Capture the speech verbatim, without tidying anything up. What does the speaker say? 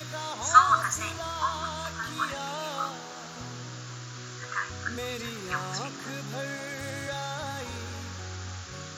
そうですね、मेरी आँख भर